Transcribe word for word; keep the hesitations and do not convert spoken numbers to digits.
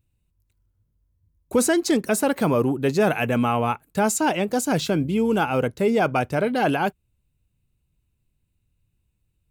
Kusancin ƙasar Kamaru da jihar Adamawa ta sa 'yan ƙasashen biyu na auratayya ba tare da la'akari